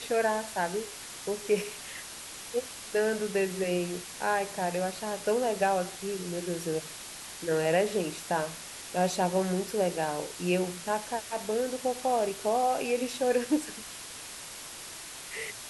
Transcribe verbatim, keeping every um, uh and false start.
chorar, sabe? Porque dando o desenho. Ai, cara, eu achava tão legal aquilo, meu Deus, eu... não era a gente, tá? Eu achava muito legal. E eu tá acabando com o Cocoricó e ele chorando.